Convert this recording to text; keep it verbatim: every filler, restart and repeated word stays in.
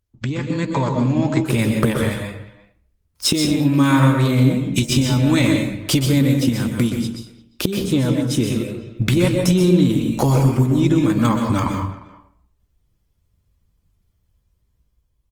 Byek me kot mo keken peke. Ceng umaro rieny i ceng ang'wen ki bene ceng abic. Ki ceng abicel, byek tye ni kot bunyido manok nok.